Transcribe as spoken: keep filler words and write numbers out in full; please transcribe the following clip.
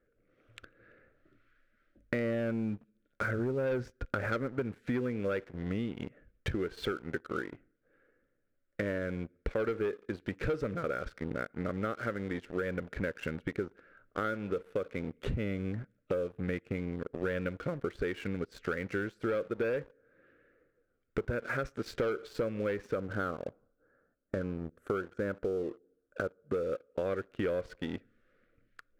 And I realized I haven't been feeling like me to a certain degree. And part of it is because I'm not asking that, and I'm not having these random connections, because I'm the fucking king of making random conversation with strangers throughout the day. But that has to start some way, somehow. And for example, at the Otter Kioski,